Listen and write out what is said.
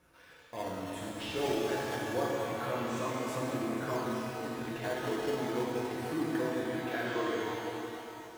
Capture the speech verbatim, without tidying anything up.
um, to show what becomes something, something becomes into the category, when we go to food, go into the category of